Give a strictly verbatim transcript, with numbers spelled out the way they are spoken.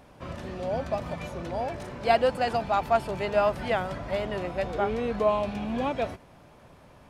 Non, pas forcément. Il y a d'autres, elles ont parfois sauvé leur vie, hein, et elles ne regrettent pas. Oui, bon, moi, personnellement.